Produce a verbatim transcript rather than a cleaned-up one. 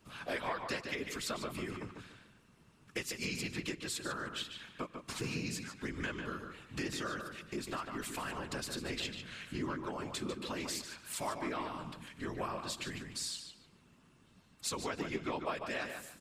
A hard decade for some of you. It's easy to get discouraged, but please remember, this earth is not your final destination. You are going to a place far beyond your wildest dreams. So whether you go by death